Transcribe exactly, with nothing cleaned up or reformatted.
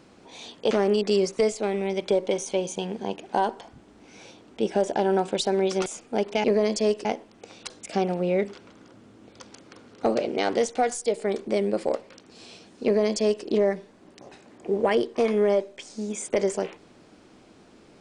It, I need to use this one where the dip is facing like up, because I don't know, for some reason it's like that. You're going to take that. It's kind of weird. Okay, now this part's different than before. You're going to take your white and red piece that is like